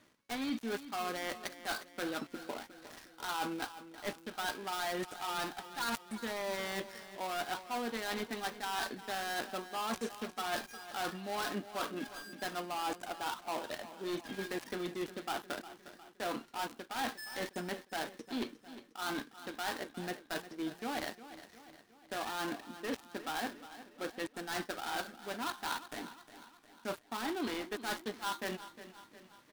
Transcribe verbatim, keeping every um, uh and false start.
any Jewish holiday except for Yom Kippur. Um, if Shabbat lies on a fast day or a holiday or anything like that, the, the laws of Shabbat are more important than the laws of that holiday. We, we basically we do Shabbat first. So on Shabbat, it's a mitzvah to eat. On Shabbat, it's a mitzvah to be joyous. So on this Shabbat, which is the ninth of Av, we're not fasting. So finally, this actually happens